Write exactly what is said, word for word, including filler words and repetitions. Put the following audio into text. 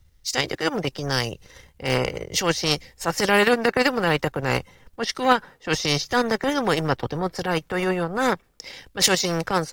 したいんだけどもできない。えー、昇進させられるんだけれどもなりたくない。もしくは、昇進したんだけれども今とても辛いというような、まあ、昇進に関す